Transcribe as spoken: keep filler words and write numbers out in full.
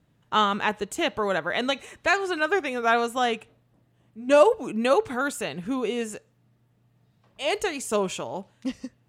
um, at the tip or whatever. And like, that was another thing that I was like, no, no person who is antisocial